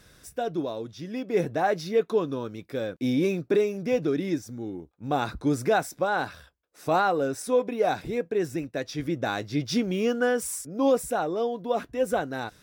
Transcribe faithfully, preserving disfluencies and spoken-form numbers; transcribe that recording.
Estadual de Liberdade Econômica e Empreendedorismo, Marcos Gaspar, fala sobre a representatividade de Minas no Salão do Artesanato.